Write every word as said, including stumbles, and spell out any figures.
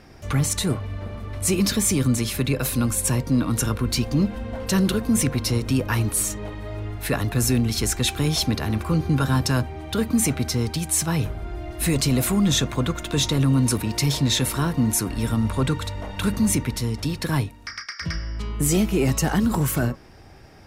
Press two. Sie interessieren sich für die Öffnungszeiten unserer Boutiquen? Dann drücken Sie bitte die eins. Für ein persönliches Gespräch mit einem Kundenberater drücken Sie bitte die zwei. Für telefonische Produktbestellungen sowie technische Fragen zu Ihrem Produkt drücken Sie bitte die drei. Sehr geehrte Anrufer,